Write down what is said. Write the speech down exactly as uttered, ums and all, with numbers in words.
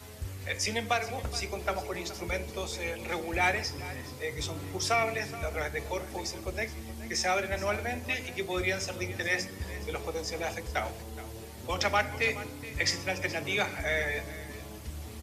Sin embargo, sí contamos con instrumentos eh, regulares eh, que son cursables a través de Corfo y Cercotec, que se abren anualmente y que podrían ser de interés de los potenciales afectados. Por otra parte, existen alternativas eh,